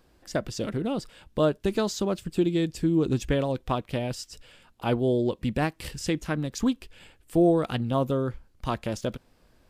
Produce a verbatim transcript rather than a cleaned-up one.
next episode. Who knows? But thank you all so much for tuning in to the Japanaholic Podcast. I will be back same time next week for another podcast episode.